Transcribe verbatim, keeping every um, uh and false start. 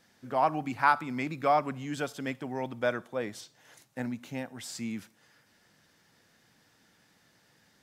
God will be happy, and maybe God would use us to make the world a better place, and we can't receive